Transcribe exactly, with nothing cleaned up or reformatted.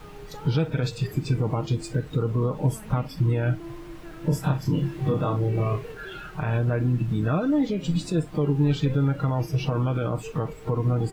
że treści chcecie zobaczyć, te, które były ostatnie, ostatnie dodane na, na LinkedIna. No i rzeczywiście jest to również jedyny kanał social media, na przykład w porównaniu z